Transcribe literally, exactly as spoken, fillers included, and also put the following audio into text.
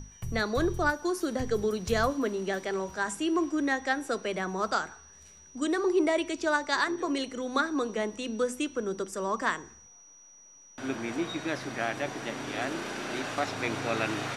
Namun pelaku sudah keburu jauh meninggalkan lokasi menggunakan sepeda motor. Guna menghindari kecelakaan, pemilik rumah mengganti besi penutup selokan. Sebelum ini juga sudah ada kejadian di pas bengkolan